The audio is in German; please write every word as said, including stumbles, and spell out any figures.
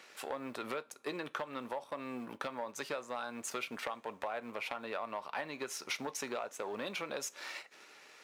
und wird in den kommenden Wochen, können wir uns sicher sein, zwischen Trump und Biden wahrscheinlich auch noch einiges schmutziger, als er ohnehin schon ist.